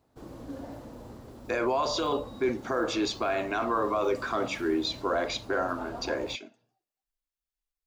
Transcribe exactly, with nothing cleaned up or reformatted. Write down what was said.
They have also been purchased by a number of other countries for experimentation.